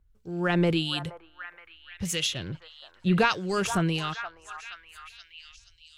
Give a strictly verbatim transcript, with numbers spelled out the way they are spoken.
remedied position. You got worse on the offense.